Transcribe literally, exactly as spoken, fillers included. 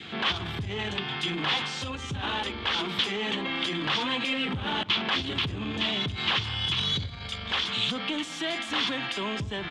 I'm feeling you act so exotic. I'm feeling you wanna get it right. Do you feel me? Looking sexy with those seven.